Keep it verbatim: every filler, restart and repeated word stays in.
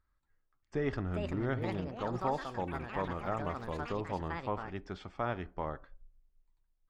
Tegen hun Tegen muur hing een canvas van een panoramafoto van hun favoriete safaripark.